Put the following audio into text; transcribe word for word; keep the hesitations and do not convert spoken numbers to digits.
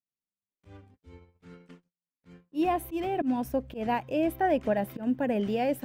Y así de hermoso queda esta decoración para el día de San